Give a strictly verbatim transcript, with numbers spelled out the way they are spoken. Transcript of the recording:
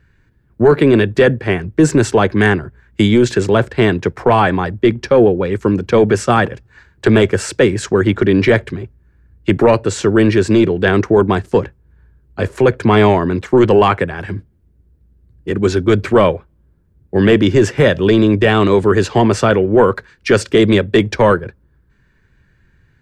Working in a deadpan, businesslike manner, he used his left hand to pry my big toe away from the toe beside it, to make a space where he could inject me. He brought the syringe's needle down toward my foot. I flicked my arm and threw the locket at him. It was a good throw. Or maybe his head, leaning down over his homicidal work, just gave me a big target.